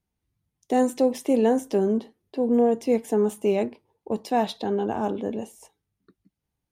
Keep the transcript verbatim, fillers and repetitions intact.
Den stod stilla en stund, tog några tveksamma steg och tvärstannade alldeles.